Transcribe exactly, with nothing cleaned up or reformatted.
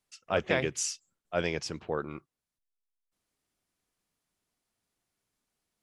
I okay. think it's I think it's important.